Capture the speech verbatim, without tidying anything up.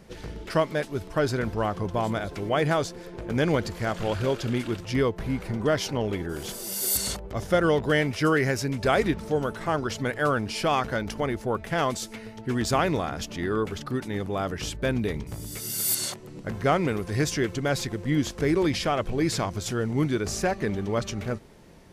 Trump met with President Barack Obama at the White House and then went to Capitol Hill to meet with G O P congressional leaders. A federal grand jury has indicted former Congressman Aaron Schock on twenty-four counts. He resigned last year over scrutiny of lavish spending. A gunman with a history of domestic abuse fatally shot a police officer and wounded a second in western Pennsylvania.